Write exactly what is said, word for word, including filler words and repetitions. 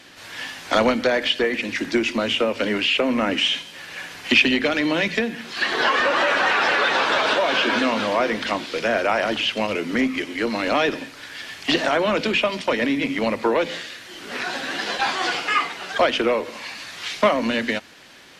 And I went backstage, introduced myself, and he was so nice. He said, "You got any money, kid?" Oh, I said, no, no, I didn't come for that. I, I just wanted to meet you. You're my idol. He said, "I want to do something for you. Anything? You want a broad?" Oh, I said, "Oh, well, maybe."